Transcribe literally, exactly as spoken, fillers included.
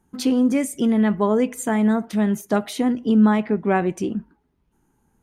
Changes in anabolic signal transduction in microgravity.